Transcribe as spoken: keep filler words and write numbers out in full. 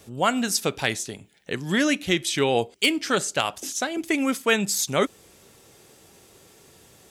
Wonders for pasting. It really keeps your interest up. Same thing with when snow